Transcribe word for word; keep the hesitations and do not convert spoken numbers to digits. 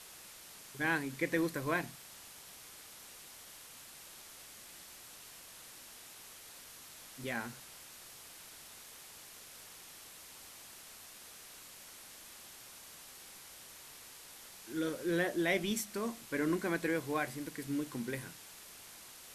Ah, ¿y qué te gusta jugar? Ya. Lo- la, la he visto, pero nunca me atreví a jugar. Siento que es muy compleja.